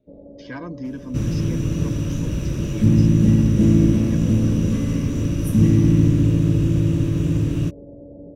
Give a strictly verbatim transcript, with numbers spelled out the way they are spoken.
Het garanderen van de bescherming van persoonsgegevens.